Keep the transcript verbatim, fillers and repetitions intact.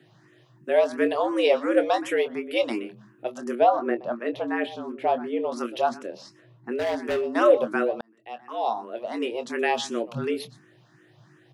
There has been only a rudimentary beginning of the development of international tribunals of justice, and there has been no development at all of any international police